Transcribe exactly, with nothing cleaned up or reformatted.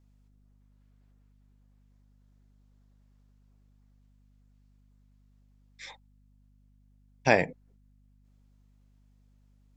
はい。